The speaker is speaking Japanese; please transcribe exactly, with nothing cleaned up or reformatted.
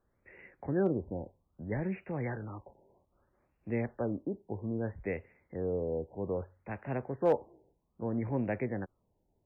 このようにですね、やる人はやるなと。で、やっぱり一歩踏み出して、えー、行動したからこそ、日本だけじゃなく、